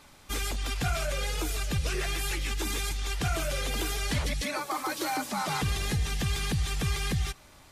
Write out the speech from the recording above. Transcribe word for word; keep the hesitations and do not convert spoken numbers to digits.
Tira pra mais